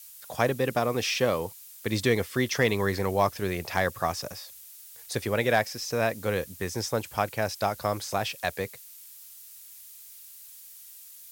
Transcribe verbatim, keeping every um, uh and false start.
quite a bit about on the show, but he's doing a free training where he's going to walk through the entire process. So if you want to get access to that, go to businesslunchpodcast.com slash epic.